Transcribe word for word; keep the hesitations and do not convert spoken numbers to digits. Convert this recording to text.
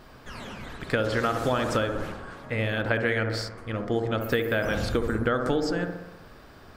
because you're not a flying type, and Hydreigion's, you know, bulky enough to take that, and I just go for the Dark Pulse in.